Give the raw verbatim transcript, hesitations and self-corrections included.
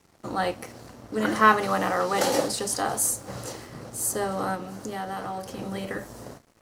like, we didn't have anyone at our wedding, it was just us. So, um, yeah, that all came later.